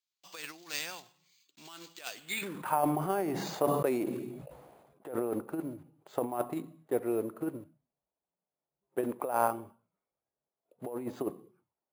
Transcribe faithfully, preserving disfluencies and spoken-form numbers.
ไปรู้แล้วมันจะยิ่งทำให้สติเจริญขึ้นสมาธิเจริญขึ้นเป็นกลางบริสุทธิ์